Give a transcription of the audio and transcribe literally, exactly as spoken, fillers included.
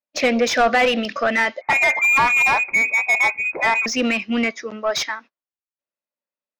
چندشاوری می کند. روزی مهمونتون باشم.